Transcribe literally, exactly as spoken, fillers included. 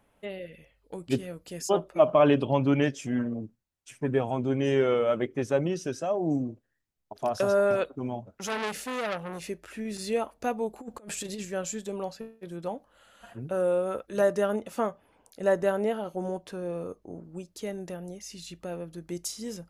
Eh, ok, Mais ok, toi, tu as sympa. parlé de randonnée, tu, tu fais des randonnées euh, avec tes amis, c'est ça? Ou enfin, ça se passe Euh, comment? J'en ai fait, alors j'en ai fait plusieurs, pas beaucoup, comme je te dis, je viens juste de me lancer dedans. Mhm. Euh, la dernière, enfin, la dernière, elle remonte euh, au week-end dernier, si je dis pas de bêtises.